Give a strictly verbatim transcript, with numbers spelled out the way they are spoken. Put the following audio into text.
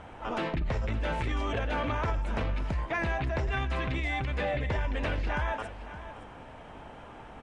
It's just you that I'm after. Cannot enough to give me, baby, that me no chance.